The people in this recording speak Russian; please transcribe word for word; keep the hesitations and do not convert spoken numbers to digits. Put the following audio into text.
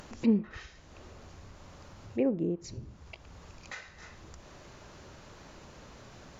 Билл Гейтс.